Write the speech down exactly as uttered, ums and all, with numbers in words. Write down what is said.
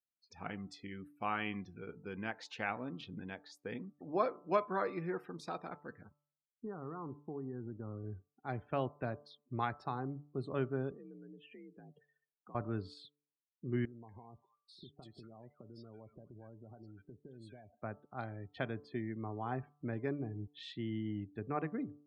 time to find the, the next challenge and the next thing. What what brought you here from South Africa? Yeah, around four years ago, I felt that my time was over in the ministry, that God was moving my heart to something else. I didn't know what that was. I hadn't discerned that. But I chatted to my wife, Megan, and she did not agree.